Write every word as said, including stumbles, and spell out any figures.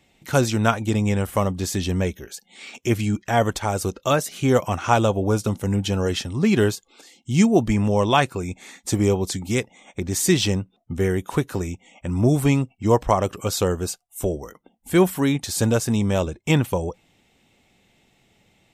because you're not getting it in front of decision makers. If you advertise with us here on High Level Wisdom for New Generation Leaders, you will be more likely to be able to get a decision very quickly and moving your product or service forward. Feel free to send us an email at info